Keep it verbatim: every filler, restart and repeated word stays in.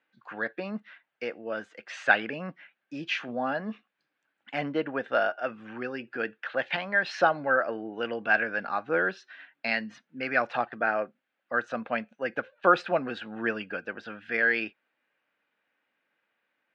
gripping. It was exciting. Each one ended with a, a really good cliffhanger. Some were a little better than others, and maybe I'll talk about, or at some point, like the first one was really good. There was a very